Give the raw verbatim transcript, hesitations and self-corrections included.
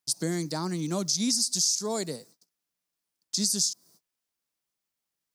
is bearing down on you. No, Jesus destroyed it. Jesus